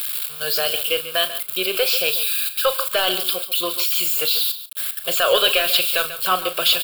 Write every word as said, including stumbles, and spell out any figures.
özelliklerinden biri de şey, çok derli toplu, titizdir. Mesela o da gerçekten tam bir Başak